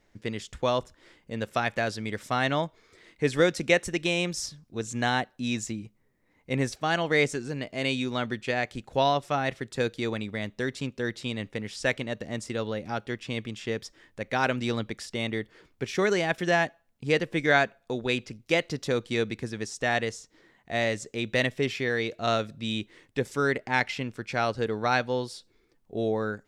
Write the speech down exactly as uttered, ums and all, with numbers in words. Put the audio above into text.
finished twelfth in the five thousand meter final. His road to get to the games was not easy. In his final race as an N A U Lumberjack, he qualified for Tokyo when he ran thirteen thirteen and finished second at the N C double A Outdoor Championships that got him the Olympic standard. But shortly after that, he had to figure out a way to get to Tokyo because of his status as a beneficiary of the Deferred Action for Childhood Arrivals, or